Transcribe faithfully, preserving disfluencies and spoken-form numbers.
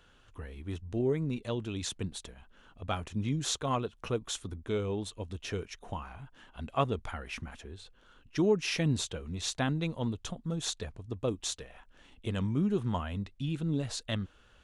Grave is boring the elderly spinster about new scarlet cloaks for the girls of the church choir and other parish matters, George Shenstone is standing on the topmost step of the boat stair, in a mood of mind even less em